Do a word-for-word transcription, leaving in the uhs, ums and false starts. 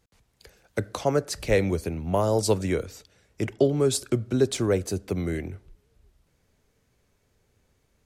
A comet came within miles of the Earth. It almost obliterated the Moon.